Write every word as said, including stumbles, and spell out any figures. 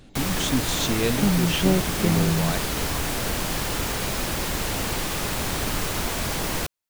Do you sincerely wish it to be alright?